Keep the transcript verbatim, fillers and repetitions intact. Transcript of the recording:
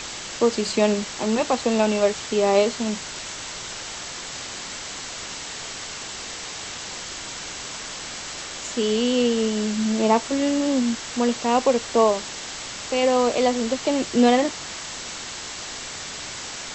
posición. A mí me pasó en la universidad eso. Sí, era full molestada por todo. Pero el asunto es que no era